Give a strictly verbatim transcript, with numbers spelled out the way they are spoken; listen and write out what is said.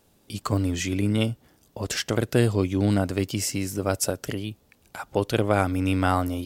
Ikony v Žiline od štvrtého júna dvetisícdvadsaťtri a potrvá minimálne